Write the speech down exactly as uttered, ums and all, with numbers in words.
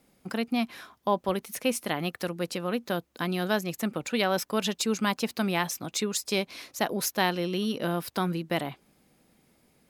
Konkrétne o politickej strane, ktorú budete voliť, to ani od vás nechcem počuť, ale skôr, že či už máte v tom jasno, či už ste sa ustálili v tom výbere.